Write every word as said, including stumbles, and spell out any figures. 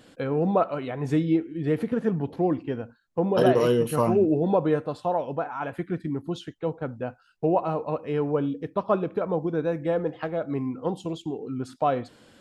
هم يعني زي زي فكره البترول كده، هم لا ايوه ايوه اكتشفوه فاهم. وهم بيتصارعوا بقى على فكره النفوذ في الكوكب ده. هو هو الطاقه اللي بتبقى موجوده ده جايه من حاجه، من عنصر اسمه السبايس.